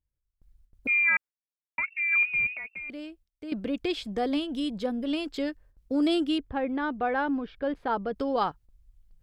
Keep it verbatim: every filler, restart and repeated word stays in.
ते ब्रिटिश दलें गी जंगलें च उ'नें गी फड़ना बड़ा मुश्कल साबत होआ।